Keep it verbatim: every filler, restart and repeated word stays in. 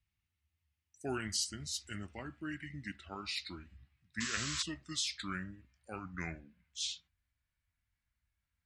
For instance, in a vibrating guitar string, the ends of the string are nodes.